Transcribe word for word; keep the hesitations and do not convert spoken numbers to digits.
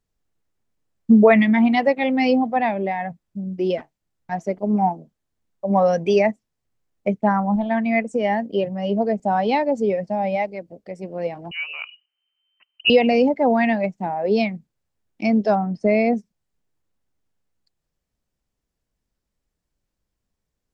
Bueno, imagínate que él me dijo para hablar un día, hace como, como dos días, estábamos en la universidad y él me dijo que estaba allá, que si yo estaba allá, que, que si podíamos. Y yo le dije que bueno, que estaba bien. Entonces,